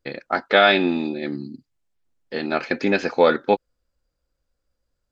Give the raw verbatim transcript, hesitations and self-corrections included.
Eh, acá en, en, en Argentina se juega el póker.